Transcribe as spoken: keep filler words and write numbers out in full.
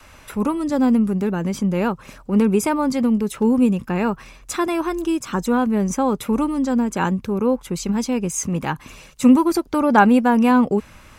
졸음운전하는 분들 많으신데요. 오늘 미세먼지 농도 좋음이니까요. 차내 환기 자주 하면서 졸음운전하지 않도록 조심하셔야겠습니다. 중부고속도로 남이 방향